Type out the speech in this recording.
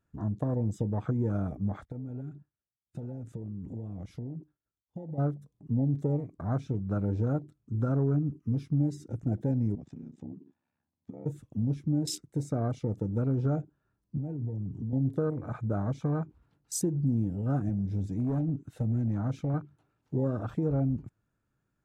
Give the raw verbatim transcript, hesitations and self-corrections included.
أمطار صباحية محتملة ثلاث وعشرون. هوبارت ممطر عشر درجات. داروين مشمس اثنتان وثلاثون. بيرث مشمس تسعة عشرة درجة. ملبون ممطر أحد عشر. سيدني غائم جزئيا ثمانية عشر. وأخيرا